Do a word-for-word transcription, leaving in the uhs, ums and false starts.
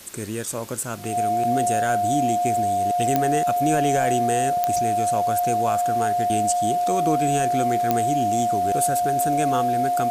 Career shockers आप देख रहे होंगे, इनमें जरा भी लीकेज नहीं है। लेकिन मैंने अपनी वाली गाड़ी में पिछले जो सॉकर्स थे वो आफ्टर मार्केट चेंज किए तो दो तीन हजार किलोमीटर में ही लीक हो गए। तो सस्पेंशन के मामले में